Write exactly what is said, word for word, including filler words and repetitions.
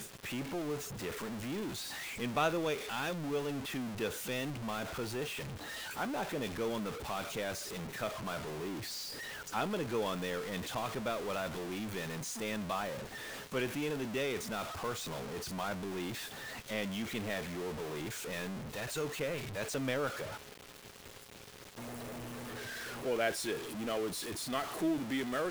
people with different views. And by the way, I'm willing to defend my position. I'm not going to go on the podcast and cuff my beliefs. I'm going to go on there and talk about what I believe in and stand by it. But at the end of the day, it's not personal. It's my belief, and you can have your belief, and that's okay. That's America. Well, that's it. You know, it's it's not cool to be American.